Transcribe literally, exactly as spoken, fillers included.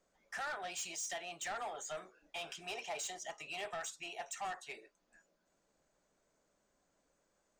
Currently, she is studying journalism and communications at the University of Tartu.